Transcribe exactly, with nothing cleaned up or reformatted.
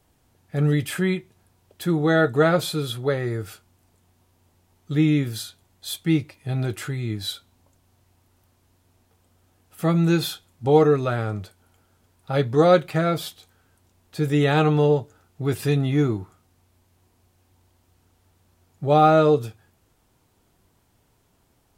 and retreat to where grasses wave, leaves speak in the trees. From this borderland, I broadcast to the animal within you. Wild